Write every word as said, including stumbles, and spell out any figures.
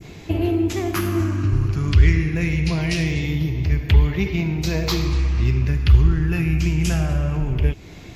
புது வெள்ளை மழை இங்கு பொழிகின்றது இந்த கொள்ளை நிலா